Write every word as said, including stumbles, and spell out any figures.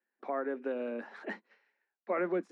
part of the part of what's